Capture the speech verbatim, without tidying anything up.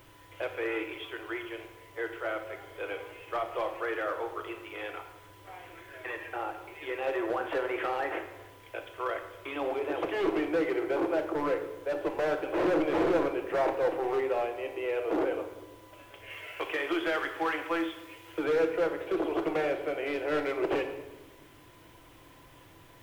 F A A Eastern Region air traffic that have dropped off radar over Indiana. And it's uh, United one seventy-five? That's correct. You know where that was? Excuse me, negative. That's not correct. That's American seventy-seven that dropped off a radar in Indiana Center. Okay, who's that reporting, please? To the Air Traffic Systems Command Center here in Herndon, Virginia.